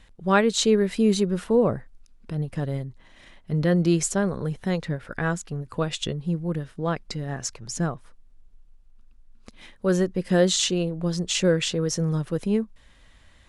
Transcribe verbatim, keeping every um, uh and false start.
"Why did she refuse you before?" Benny cut in, and Dundee silently thanked her for asking the question he would have liked to ask himself. "Was it because she wasn't sure she was in love with you?"